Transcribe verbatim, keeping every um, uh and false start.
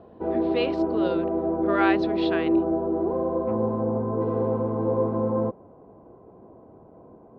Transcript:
Her face glowed, her eyes were shining.